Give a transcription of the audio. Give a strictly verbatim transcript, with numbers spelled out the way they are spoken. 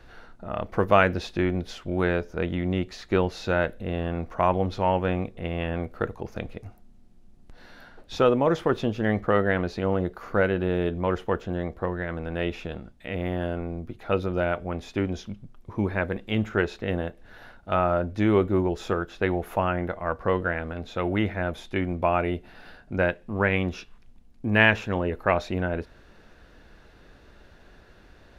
uh, provide the students with a unique skill set in problem solving and critical thinking. So the Motorsports Engineering program is the only accredited motorsports engineering program in the nation, and because of that, when students who have an interest in it uh, do a Google search, they will find our program. And so we have student body that range nationally across the United States.